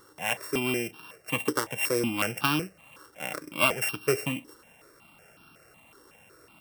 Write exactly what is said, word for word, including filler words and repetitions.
actually talk about the same runtime. Uh, that was sufficient.